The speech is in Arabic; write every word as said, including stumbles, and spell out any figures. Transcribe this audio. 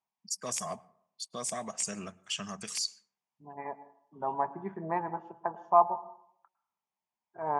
استصعب استصعب احسن لك عشان هتخسر. ما هي لو ما تيجي في دماغي بس الحاجة الصعبة. آه